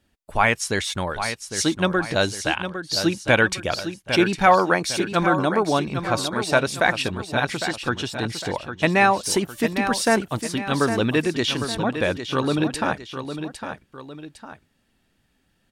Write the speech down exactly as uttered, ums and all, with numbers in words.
quiets their snores. Quiets their Sleep snores. Number does that. Number does Sleep better number together. Sleep better J D Power ranks Sleep Number number one in customer satisfaction with mattresses purchased in store. And now save fifty percent on Sleep Number limited edition smart bed for a limited time. For a limited time. For a limited time.